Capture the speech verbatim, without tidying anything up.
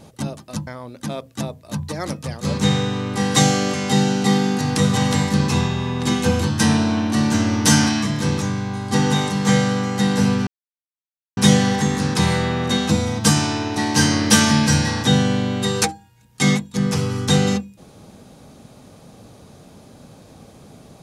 up, up, down, up, up, up, down, up, down, up.